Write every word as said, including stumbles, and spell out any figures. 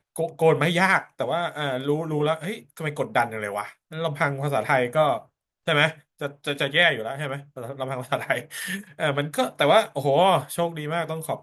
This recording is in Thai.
โกโกนไม่ยากแต่ว่าอ่ารู้รู้แล้วเฮ้ยทำไมกดดันอะไรวะลำพังภาษาไทยก็ใช่ไหมจะจะจะแย่อยู่แล้วใช่ไหมลำพังภาษาไทยเออมันก็แต่ว่าโอ้โหโชคดีมากต้องขอบ